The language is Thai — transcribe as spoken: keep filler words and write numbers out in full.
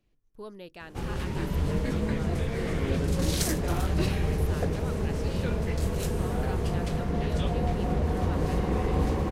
ผู้อำนวยการท่าอากาศยานเชียงใหม่สารระหว่างประเทศเตรียมพร้อมรับนักท่องเที่ยวเที่ยวบิน